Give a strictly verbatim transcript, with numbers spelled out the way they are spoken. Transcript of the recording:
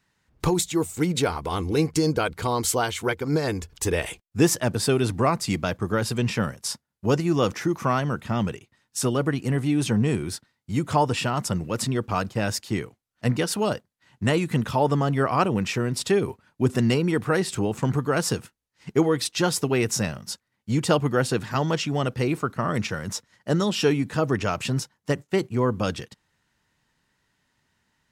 Post your free job on linkedin dot com slash recommend today. This episode is brought to you by Progressive Insurance. Whether you love true crime or comedy, celebrity interviews or news, you call the shots on what's in your podcast queue. And guess what? Now you can call them on your auto insurance too with the Name Your Price tool from Progressive. It works just the way it sounds. You tell Progressive how much you want to pay for car insurance, and they'll show you coverage options that fit your budget.